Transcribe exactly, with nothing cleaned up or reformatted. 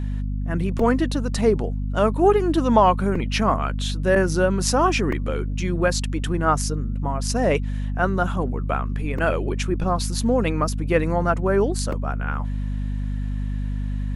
And he pointed to the table. "According to the Marconi chart, there's a Messagerie boat due west between us and Marseille, and the homeward-bound P and O, which we passed this morning, must be getting on that way also by now."